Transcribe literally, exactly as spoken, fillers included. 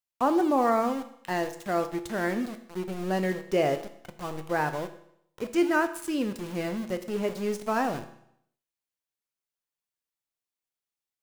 On the morrow, as Charles returned, leaving Leonard dead upon the gravel, it did not seem to him that he had used violence.